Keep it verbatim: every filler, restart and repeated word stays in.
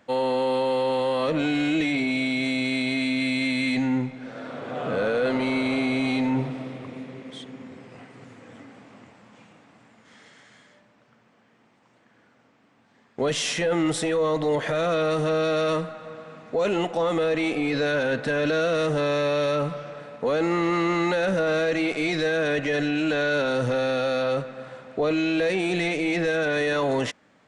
آمين. والشمس وضحاها والقمر إذا تلاها والنهار إذا جلاها والليل إذا يغشاها